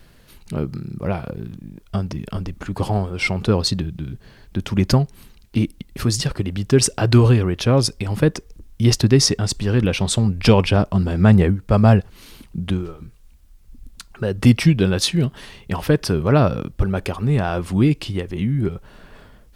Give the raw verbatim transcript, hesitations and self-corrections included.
euh, voilà, un des, un des plus grands chanteurs aussi de, de, de tous les temps. Et il faut se dire que les Beatles adoraient Richards, et en fait, Yesterday s'est inspiré de la chanson Georgia on My Mind. Il y a eu pas mal de, bah, d'études là-dessus, hein. Et en fait, euh, voilà, Paul McCartney a avoué qu'il y avait eu... Euh,